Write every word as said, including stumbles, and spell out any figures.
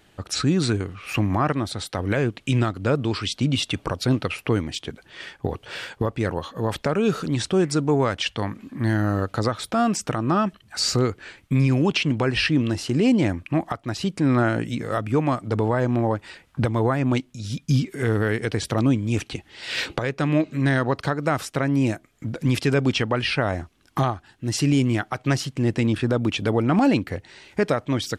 Акцизы суммарно составляют иногда до шестьдесят процентов стоимости. Вот, во-первых. Во-вторых, не стоит забывать, что Казахстан – страна с не очень большим населением, ну, относительно объема добываемого добываемой и, и, э, этой страной нефти. Поэтому э, вот когда в стране нефтедобыча большая, а население относительно этой нефтедобычи довольно маленькое, это относится